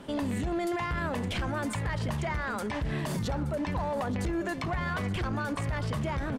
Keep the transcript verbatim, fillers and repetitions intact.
Zooming round, come on, smash it down. Jump and fall onto the ground, come on, smash it down.